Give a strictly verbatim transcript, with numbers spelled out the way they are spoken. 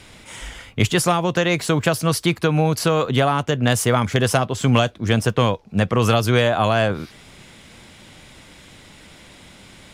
Ještě, Slávo, tedy k současnosti, k tomu, co děláte dnes. Je vám šedesát osm let, už jen se to neprozrazuje, ale